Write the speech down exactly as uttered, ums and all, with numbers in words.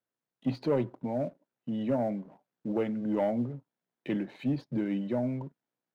Historiquement, Yang Wenguang est le fils de Yang